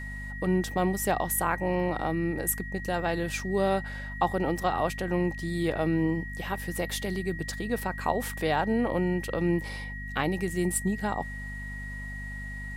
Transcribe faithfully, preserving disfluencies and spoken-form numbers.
Und man muss ja auch sagen, ähm, es gibt mittlerweile Schuhe, auch in unserer Ausstellung, die ähm, ja, für sechsstellige Beträge verkauft werden. Und ähm, einige sehen Sneaker auch